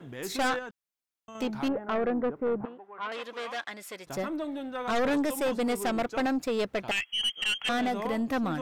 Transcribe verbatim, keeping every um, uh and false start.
തിബി ഔറംഗസേബി ആയുർവേദ അനുസരിച്ച് ഔറംഗസേബിന് സമർപ്പണം ചെയ്യപ്പെട്ട പ്രധാന ഗ്രന്ഥമാണ്.